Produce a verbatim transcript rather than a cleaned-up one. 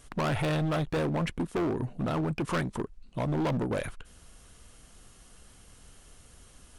my hand like that once before when I went to Frankfurt on the lumber raft.